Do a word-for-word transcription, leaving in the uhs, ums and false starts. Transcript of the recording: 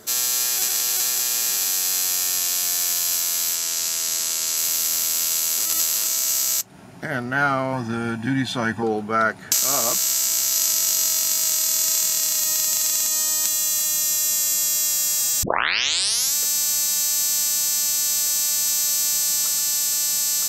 And now the duty cycle back up.